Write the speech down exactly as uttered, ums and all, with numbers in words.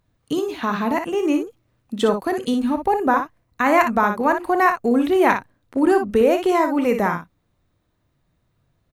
ᱤᱧ ᱦᱟᱦᱟᱲᱟᱜ ᱞᱤᱱᱟᱹᱧ ᱡᱚᱠᱷᱚᱱ ᱤᱧ ᱦᱚᱯᱚᱱᱵᱟ ᱟᱭᱟᱜ ᱵᱟᱜᱽᱣᱟᱱ ᱠᱷᱚᱱᱟᱜ ᱩᱞ ᱨᱮᱭᱟᱜ ᱯᱩᱨᱟᱹ ᱵᱮᱜᱽᱼᱮ ᱟᱹᱜᱩ ᱞᱮᱫᱟ ᱾